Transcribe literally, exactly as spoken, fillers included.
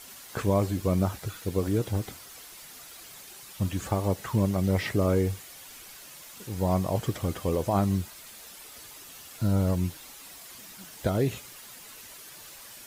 quasi über Nacht repariert hat. Und die Fahrradtouren an der Schlei waren auch total toll. Auf einem ähm, Deich